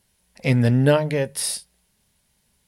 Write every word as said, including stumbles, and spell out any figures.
And the Nuggets